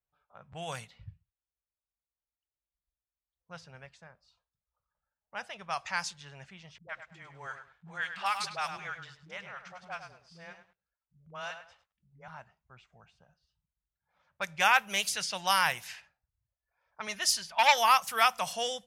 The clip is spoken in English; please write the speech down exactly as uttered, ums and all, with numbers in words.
void. Listen, it makes sense. When I think about passages in Ephesians chapter two where, where it talks about we are just dead in our trespasses and sin, but God, verse four says. But God makes us alive. I mean, this is all out throughout the whole